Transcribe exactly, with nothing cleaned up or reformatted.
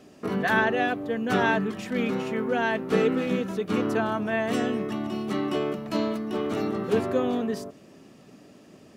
Night after night, who treats you right, baby, it's a guitar man who's going to